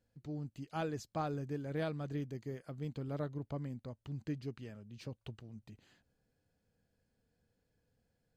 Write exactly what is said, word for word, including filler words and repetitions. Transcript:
punti alle spalle del Real Madrid, che ha vinto il raggruppamento a punteggio pieno, diciotto punti.